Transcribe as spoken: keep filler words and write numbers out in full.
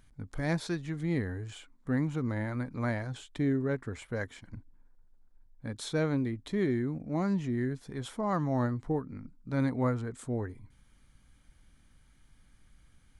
The passage of years brings a man at last to retrospection. At seventy-two, one's youth is far more important than it was at forty.